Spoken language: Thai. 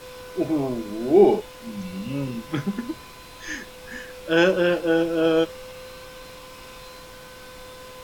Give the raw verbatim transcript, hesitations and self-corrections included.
โอ้โหเออเออเออเออ